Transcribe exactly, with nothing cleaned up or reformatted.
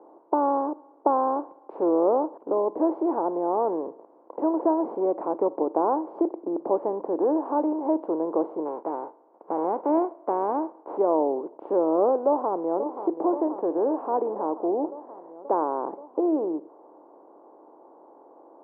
빠빠주로 표시하면 평상시의 가격보다 십이 퍼센트를 할인해 주는 것입니다. 만약에 다九折로 하면 십 퍼센트를 할인하고 다이